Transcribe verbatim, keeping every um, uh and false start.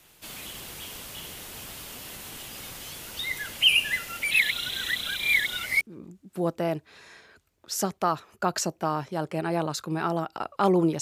Vuoteen sata kaksisataa jälkeen ajanlaskumme alun ja